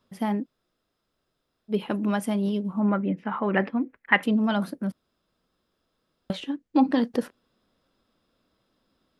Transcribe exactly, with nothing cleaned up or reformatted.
مثلًا بيحبوا مثلًا ييجوا هُم بينصحوا ولادهم، عارفين إن هُم لو س نص ممكن الطفل